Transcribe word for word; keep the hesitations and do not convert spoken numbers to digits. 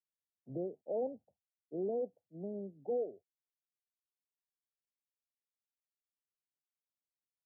They won't let me go.